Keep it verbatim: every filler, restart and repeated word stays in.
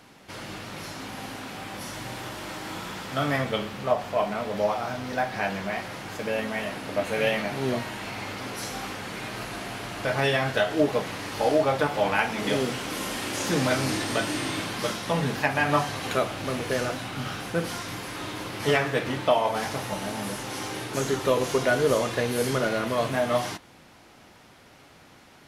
น้องแนงกับรอบขอบน้ำกับบอกว่ามีรักฐานเห็นไหมแสดงไหมกับแสดงนะแต่พยายามจะอู้กับขออู้กับเจ้าของร้านอย่างเดียวซึ่งมันมันมันต้องถึงขั้นนั้นเนาะครับมันไม่ได้ละพยายามจะติดต่อมาเจ้าของร้านเลยมันติดต่อกับคนดันด้วยหรอมันแทงเงินนี่มันอะไรนะมั้งแน่เนาะ